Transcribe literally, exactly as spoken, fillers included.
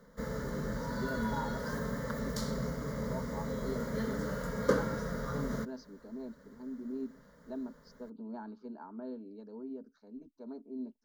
الرسم كمان في الهاند ميد لما بتستخدمه يعني في الاعمال اليدويه بتخليك كمان انك